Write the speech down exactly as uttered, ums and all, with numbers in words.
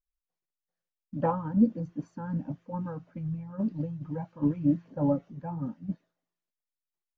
Don is the son of former Premier League referee Philip Don.